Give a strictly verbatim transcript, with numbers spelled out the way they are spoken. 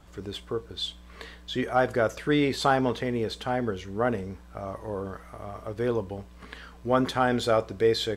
for this purpose. So I've got three simultaneous timers running uh, or uh, available. One times out the basic